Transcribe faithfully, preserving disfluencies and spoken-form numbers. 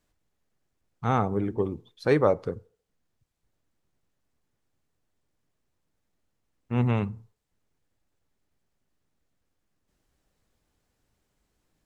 हाँ बिल्कुल सही बात है। हम्म हम्म।